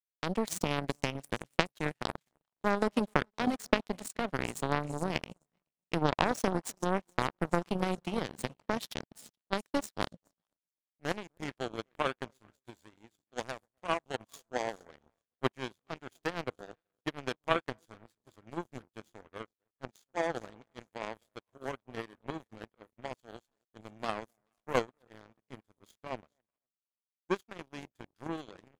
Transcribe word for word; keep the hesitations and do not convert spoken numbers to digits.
Understand the things that affect your health while looking for unexpected discoveries along the way. It will also explore thought-provoking ideas and questions, like this one. Many people with Parkinson's disease will have problems swallowing, which is understandable given that Parkinson's is a movement disorder and swallowing involves the coordinated movement of muscles in the mouth, throat, and into the stomach. This may lead to drooling